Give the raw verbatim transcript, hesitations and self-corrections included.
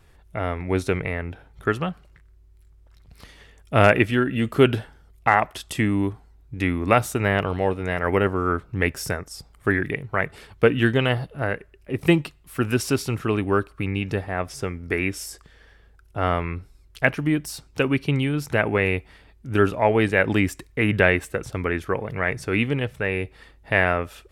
um, wisdom and charisma. Uh, if you're, you could opt to do less than that or more than that or whatever makes sense for your game, right? But you're gonna, uh, I think for this system to really work, we need to have some base um, attributes that we can use. That way there's always at least a dice that somebody's rolling, right? So even if they have